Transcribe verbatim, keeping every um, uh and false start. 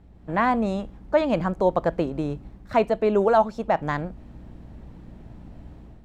หน้านี้ก็ยังเห็นทำตัวปกติดีใครจะไปรู้เราเขาคิดแบบนั้น